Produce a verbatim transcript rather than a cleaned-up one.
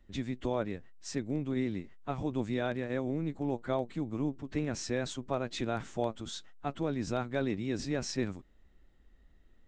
de Vitória. Segundo ele, a rodoviária é o único local que o grupo tem acesso para tirar fotos, atualizar galerias e acervo.